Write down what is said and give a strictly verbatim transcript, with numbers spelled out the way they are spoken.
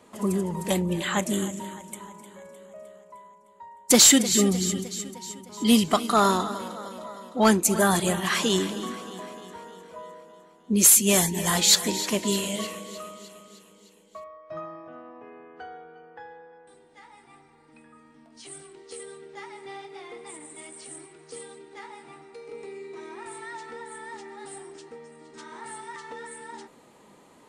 قيودا من حديد تشدني للبقاء وانتظار الرحيل، نسيان العشق الكبير.